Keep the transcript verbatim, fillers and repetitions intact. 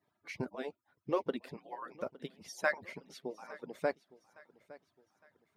Unfortunately, nobody can warrant that these sanctions will have an effect.